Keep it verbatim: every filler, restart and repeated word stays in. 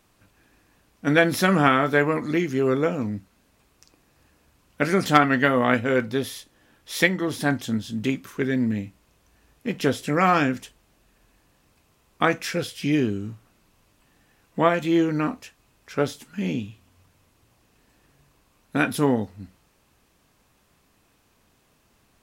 And then somehow they won't leave you alone. A little time ago I heard this single sentence deep within me. It just arrived. I trust you. Why do you not trust me? That's all.